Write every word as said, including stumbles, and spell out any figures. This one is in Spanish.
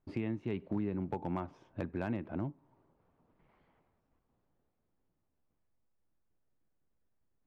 conciencia y cuiden un poco más el planeta, ¿no?